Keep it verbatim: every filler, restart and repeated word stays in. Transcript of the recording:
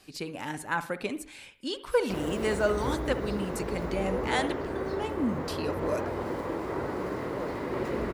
as Africans. Equally, there's a lot that we need to condemn and plenty of work